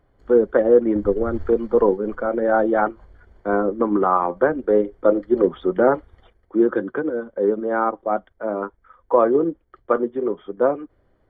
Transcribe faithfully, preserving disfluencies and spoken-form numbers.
về pe nin bangwan pen doro wen kana ya yan nom la ben be pan Junub Sudan kuya kan kana ayam yar pat ko yun pan Junub Sudan